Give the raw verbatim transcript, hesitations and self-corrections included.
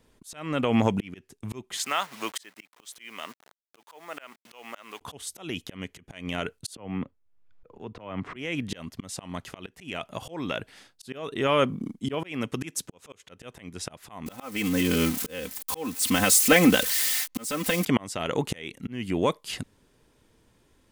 sen när de har blivit vuxna, vuxit i kostymen, då kommer de, de ändå kosta lika mycket pengar som att ta en free agent med samma kvalitet håller. Så jag, jag, jag var inne på ditt spår först, att jag tänkte så här, fan, det här vinner ju eh, Colts med hästlängder. Men sen tänker man så här, okej, okay, New York,